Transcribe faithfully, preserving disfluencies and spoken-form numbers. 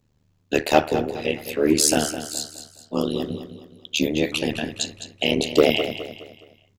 The couple had three sons, William, Junior Clement, and Dan.